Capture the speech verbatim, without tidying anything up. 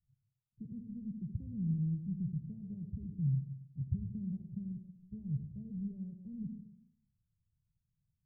To consider supporting the network, you can subscribe to our Patreon at patreon dot com slash L G R underscore